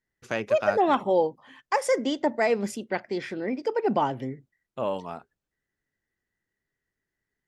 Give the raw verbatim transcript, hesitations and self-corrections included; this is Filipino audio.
Fi ka May tanong kaagad. ako, as a data privacy practitioner, hindi ka ba na-bother? Oo nga.